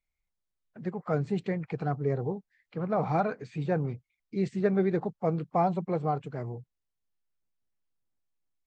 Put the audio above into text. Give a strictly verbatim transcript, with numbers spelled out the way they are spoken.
देखो कंसिस्टेंट कितना प्लेयर है वो, कि मतलब हर सीजन में, इस सीजन में भी देखो पांच सौ प्लस मार चुका है वो.